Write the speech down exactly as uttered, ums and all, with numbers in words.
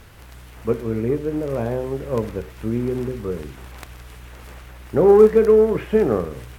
but we live in the land of the free and the brave. No wicked old sinner